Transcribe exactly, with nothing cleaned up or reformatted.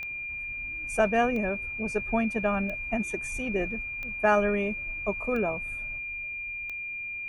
Savelyev was appointed on and succeeded Valery Okulov.